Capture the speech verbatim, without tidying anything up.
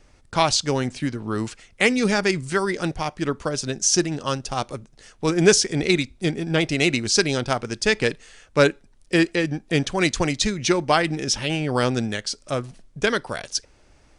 costs going through the roof, and you have a very unpopular president sitting on top of, well, in this, in eighty, in, in nineteen eighty, he was sitting on top of the ticket, but in, in twenty twenty-two, Joe Biden is hanging around the necks of Democrats.